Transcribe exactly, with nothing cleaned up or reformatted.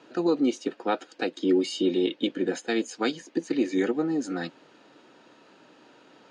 чтобы внести вклад в такие усилия и предоставить свои специализированные знания.